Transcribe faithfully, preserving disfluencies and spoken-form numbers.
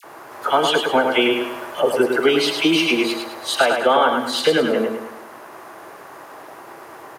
Consequently, of the three species, Saigon cinnamon